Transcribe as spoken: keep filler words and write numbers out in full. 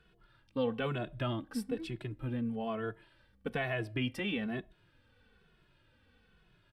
little donut dunks mm-hmm. that you can put in water, but that has B T in it.